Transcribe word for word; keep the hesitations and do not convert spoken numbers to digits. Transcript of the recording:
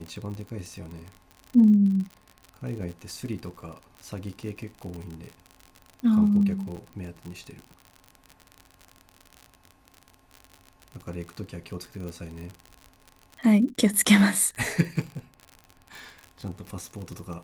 一番でかいですよね。うん、海外ってスリとか詐欺系結構多いんで、観光客を目当てにしてる。だから行くときは気をつけてくださいね。はい、気をつけます。ちゃんとパスポートとか